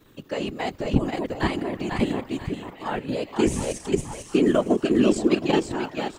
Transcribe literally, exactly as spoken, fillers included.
कई मैं कई मैं घटनाएं घटी थी और ये किस किस किन लोगों के बीच में क्या इसमें क्या